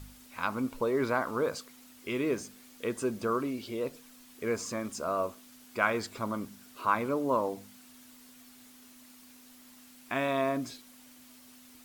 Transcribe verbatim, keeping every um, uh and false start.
having players at risk. It is. It's a dirty hit in a sense of guys coming high to low. And